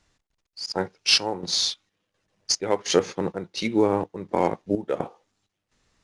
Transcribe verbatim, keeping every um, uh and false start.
Sankt John's ist die Hauptstadt von Antigua und Barbuda.